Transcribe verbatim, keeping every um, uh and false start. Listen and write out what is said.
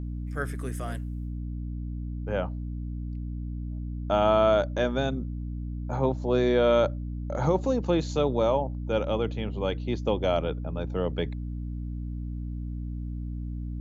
Perfectly fine. Yeah. Uh, and then hopefully, uh, hopefully he plays so well that other teams are like, he still got it, and they throw a big